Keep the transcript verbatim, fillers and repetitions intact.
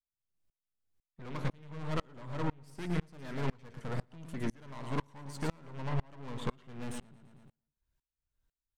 اللي هم خايفين يكونوا هرب لو هربوا من السجن مثلا يعملوا مشاكل، فبيحطوهم في جزيره معزوله خالص كده اللي هم مهما هربوا ما يوصلوش للناس.